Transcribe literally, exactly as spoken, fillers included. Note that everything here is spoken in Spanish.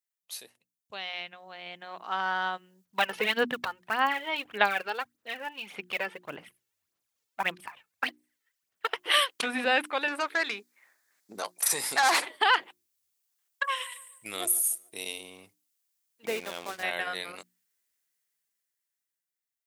Sí. Bueno, bueno, am, bueno, estoy viendo tu pantalla y la verdad la esa ni siquiera sé cuál es, para empezar. ¿Tú sí sabes cuál es esa peli? No. No sé. De ahí no Kingdom pone nada. Hearts, no.